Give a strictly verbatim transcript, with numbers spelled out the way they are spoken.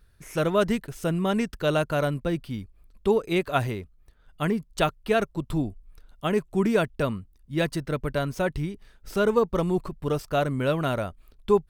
सर्वाधिक सन्मानित कलाकारांपैकी तो एक आहे आणि चाक्यार कूथू आणि कुडियाट्टम या चित्रपटांसाठी सर्व प्रमुख पुरस्कार मिळवणारा तो